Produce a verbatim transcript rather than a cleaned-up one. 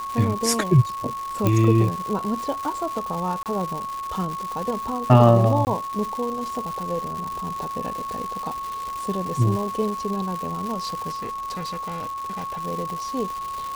なので、作るんですか？そう作ってるんです。まあもちろん朝とかはただのパンとかでもパンとかでも向こうの人が食べるようなパン食べられたりとかするんで、その現地ならではの食事朝食が食べれるし、